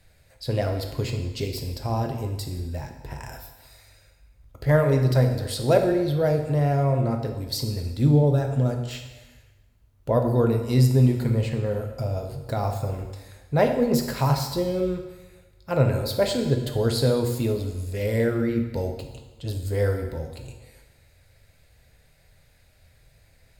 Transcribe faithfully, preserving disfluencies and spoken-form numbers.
So now he's pushing Jason Todd into that path. Apparently the Titans are celebrities right now, not that we've seen them do all that much. Barbara Gordon is the new commissioner of Gotham. Nightwing's costume, I don't know, especially the torso feels very bulky, just very bulky.